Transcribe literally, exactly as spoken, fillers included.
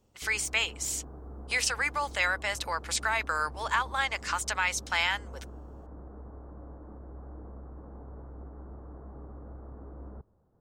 free space. Your Cerebral therapist or prescriber will outline a customized plan with